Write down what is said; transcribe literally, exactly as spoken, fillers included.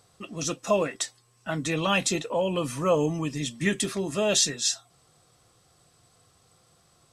was a poet and delighted all of Rome with his beautiful verses.